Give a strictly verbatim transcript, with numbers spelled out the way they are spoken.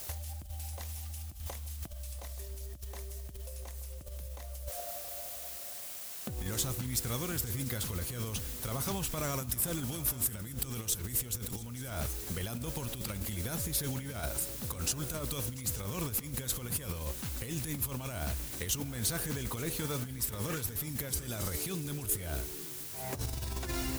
Los administradores de fincas colegiados trabajamos para garantizar el buen funcionamiento de los servicios de tu comunidad, velando por tu tranquilidad y seguridad. Consulta a tu administrador de fincas colegiado. Él te informará. Es un mensaje del Colegio de Administradores de Fincas de la Región de Murcia.